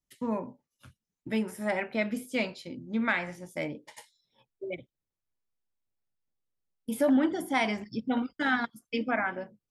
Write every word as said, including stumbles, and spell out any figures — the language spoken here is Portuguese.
Tipo, vendo essa série, porque é viciante demais essa série. E são muitas séries, e são muitas temporadas.